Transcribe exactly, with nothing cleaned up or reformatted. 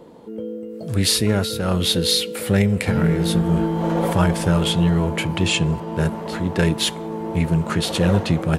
We see ourselves as flame carriers of a five thousand year old tradition that predates even Christianity by